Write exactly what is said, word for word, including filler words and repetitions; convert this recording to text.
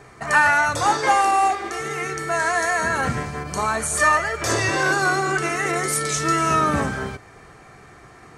I'm a lonely man, my solitude is true.